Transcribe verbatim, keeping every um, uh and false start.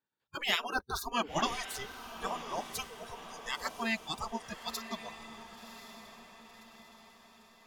আমি এমন একটা সময় বড় হয়েছি যখন লোকজন মুখোমুখি দেখা করে কথা বলতে পছন্দ করে।